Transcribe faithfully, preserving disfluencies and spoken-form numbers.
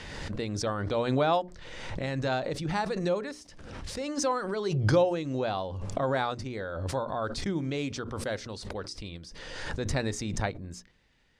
Things aren't going well. And uh, if you haven't noticed, things aren't really going well around here for our two major professional sports teams, the Tennessee Titans